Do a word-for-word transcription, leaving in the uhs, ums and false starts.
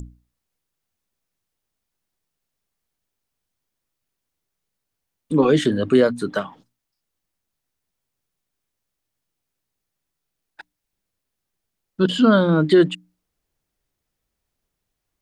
我会选择不要知道。不是啊，就